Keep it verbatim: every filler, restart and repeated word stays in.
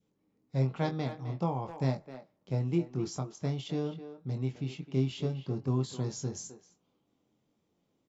And climate on top of that can lead to substantial magnification to those stresses.